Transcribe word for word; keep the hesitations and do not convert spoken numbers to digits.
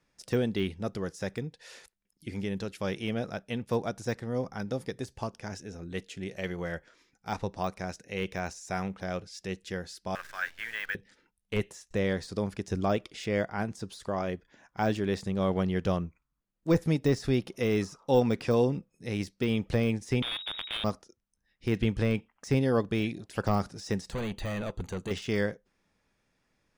It's two N D, not the word second. You can get in touch via email at info at the second row. And don't forget, this podcast is literally everywhere. Apple Podcast, Acast, SoundCloud, Stitcher, Spotify, you name it. It's there. So don't forget to like, share and subscribe as you're listening or when you're done. With me this week is Eoin McKeown. He's been playing senior he had been playing senior rugby for Connacht since twenty ten up until this year.